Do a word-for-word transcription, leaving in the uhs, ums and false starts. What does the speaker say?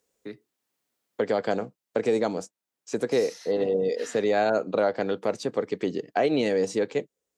Sí. Porque bacano. Porque digamos, siento que eh, sería re bacano el parche porque pille. Hay nieve, ¿sí o qué?